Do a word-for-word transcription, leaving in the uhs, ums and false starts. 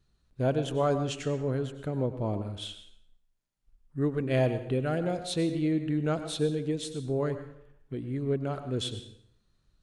That is why this trouble has come upon us." Reuben added, "Did I not say to you, do not sin against the boy? But you would not listen."